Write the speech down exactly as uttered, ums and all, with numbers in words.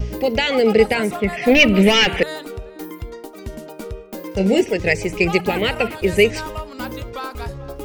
По данным британских СМИ, двадцать выслать российских дипломатов из-за их